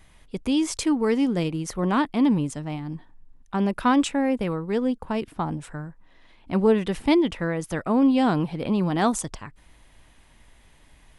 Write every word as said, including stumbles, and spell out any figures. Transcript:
Yet these two worthy ladies were not enemies of Anne. On the contrary, they were really quite fond of her, and would have defended her as their own young had anyone else attacked her.